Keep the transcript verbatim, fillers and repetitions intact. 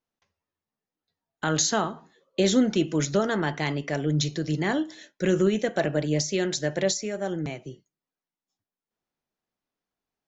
El so és un tipus d'ona mecànica longitudinal produïda per variacions de pressió del medi.